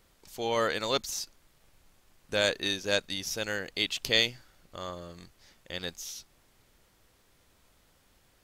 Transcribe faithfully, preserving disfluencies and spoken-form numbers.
for an ellipse that is at the center H K, um, and it's